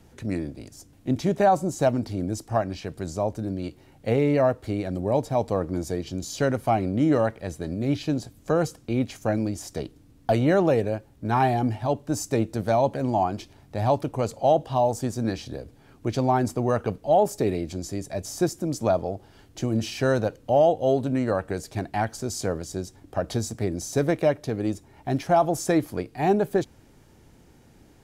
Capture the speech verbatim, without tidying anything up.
communities. In two thousand seventeen, this partnership resulted in the A A R P and the World Health Organization certifying New York as the nation's first age-friendly state. A year later, NIAM helped the state develop and launch the Health Across All Policies initiative, which aligns the work of all state agencies at systems level to ensure that all older New Yorkers can access services, participate in civic activities, and travel safely and efficiently.